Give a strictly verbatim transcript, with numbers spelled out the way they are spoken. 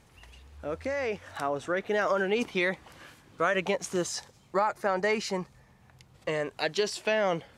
Okay, I was raking out underneath here, right against this rock foundation, and I just found